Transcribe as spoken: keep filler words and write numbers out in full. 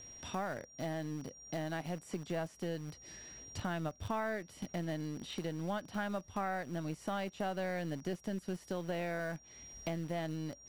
part, and and I had suggested time apart, and then she didn't want time apart, and then we saw each other and the distance was still there, and then